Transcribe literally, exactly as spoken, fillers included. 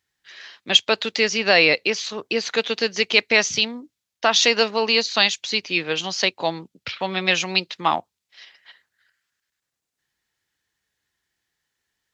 Mas para tu teres ideia, esse, esse que eu estou a dizer que é péssimo, está cheio de avaliações positivas, não sei como, o perfume é mesmo muito mau.